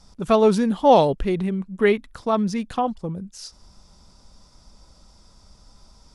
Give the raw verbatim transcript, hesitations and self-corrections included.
The fellows in hall paid him great clumsy compliments.